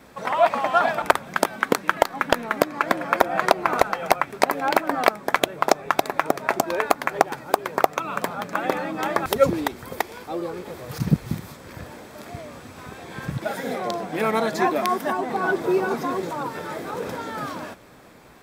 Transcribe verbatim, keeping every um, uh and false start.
Mira una rachita.